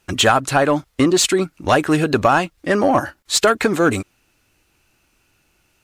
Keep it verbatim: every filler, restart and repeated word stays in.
job title, industry, likelihood to buy, and more. Start converting